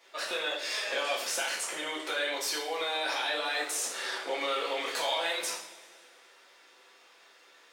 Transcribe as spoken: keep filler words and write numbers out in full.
Nach den ja, sechzig Minuten Emotionen, Highlights, die wir, die wir hatten,